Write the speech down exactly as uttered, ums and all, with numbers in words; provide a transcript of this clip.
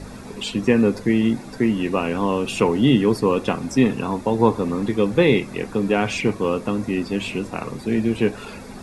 时间的推推移吧，然后手艺有所长进，然后包括可能这个味也更加适合当地一些食材了，所以就是